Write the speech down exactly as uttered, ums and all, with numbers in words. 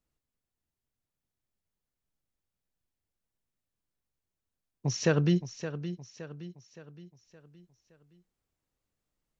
En Serbie, en Serbie, en Serbie, en Serbie, en Serbie, en Serbie.